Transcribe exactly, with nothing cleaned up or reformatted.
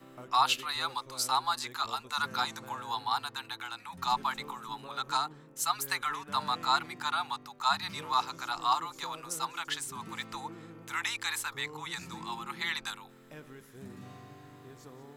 ಆಶ್ರಯ ಮತ್ತು ಸಾಮಾಜಿಕ ಅಂತರ ಕಾಯ್ದುಕೊಳ್ಳುವ ಮಾನದಂಡಗಳನ್ನು ಕಾಪಾಡಿಕೊಳ್ಳುವ ಮೂಲಕ ಸಂಸ್ಥೆಗಳು ತಮ್ಮ ಕಾರ್ಮಿಕರ ಮತ್ತು ಕಾರ್ಯನಿರ್ವಾಹಕರ ಆರೋಗ್ಯವನ್ನು ಸಂರಕ್ಷಿಸುವ ಕುರಿತು ದೃಢೀಕರಿಸಬೇಕು ಎಂದು ಅವರು ಹೇಳಿದರು.